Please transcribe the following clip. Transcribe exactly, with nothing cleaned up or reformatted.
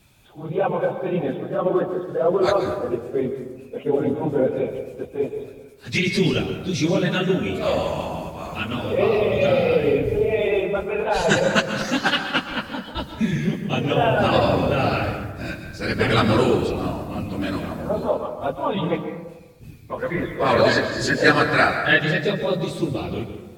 Scusiamo Gasperini, scusiamo questo, scusiamo quell'altro perché, perché vuole includere te, te stesso. Addirittura, tu ci vuole da lui? No, ma no, eeeh, ma vedrai. Ma no, no, dai, sarebbe clamoroso, no, quantomeno clamoroso. Non so, ma tu dici che... Non capisco. Paolo, ti, ti sentiamo attratto. Eh, ti senti un po' disturbato.